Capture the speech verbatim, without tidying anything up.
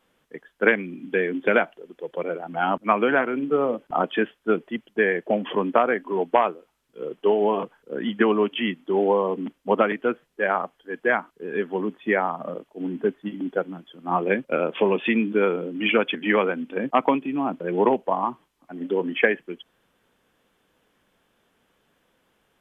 extrem de înțeleaptă, după părerea mea. În al doilea rând, acest tip de confruntare globală, două ideologii, două modalități de a vedea evoluția comunității internaționale, folosind mijloace violente, a continuat. Europa, anii două mii șaisprezece,